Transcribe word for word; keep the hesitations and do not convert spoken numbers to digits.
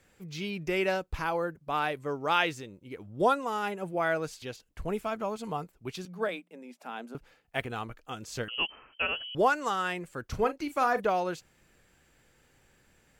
five G data powered by Verizon. You get one line of wireless, just twenty-five dollars a month, which is great in these times of economic uncertainty. One line for twenty-five dollars.